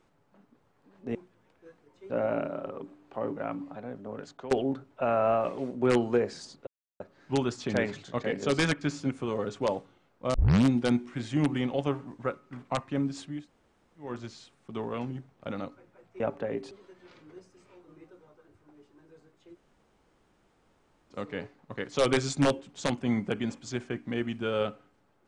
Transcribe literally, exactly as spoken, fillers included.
the uh, program, I don't even know what it's called, uh, will this uh, will this change? change okay, changes. So this exists in Fedora as well. Uh, and then presumably in other R P M distributions, or is this Fedora only? I don't know. The update. Okay, okay. So this is not something Debian specific. Maybe the